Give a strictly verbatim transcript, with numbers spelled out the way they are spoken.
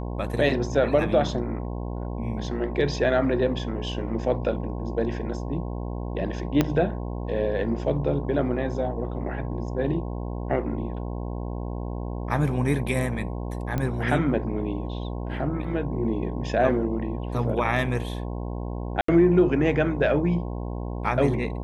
بعد ماشي، بس رجعت برضو تاني. عشان عشان ما انكرش يعني عمرو دياب مش مش المفضل بالنسبه لي في الناس دي. يعني في الجيل ده آه، المفضل بلا منازع ورقم واحد بالنسبه لي محمد منير. عامر منير جامد. عامر منير. محمد منير محمد منير مش عامر طب منير، في طب فرق. وعامر. عامر منير له اغنيه جامده قوي عامل قوي. ايه؟